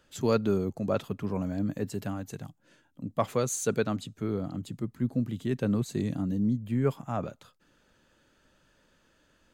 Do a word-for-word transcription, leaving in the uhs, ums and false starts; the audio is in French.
soit de combattre toujours la même, et cetera, et cetera. Donc parfois, ça peut être un petit peu, un petit peu plus compliqué. Thanos est un ennemi dur à abattre.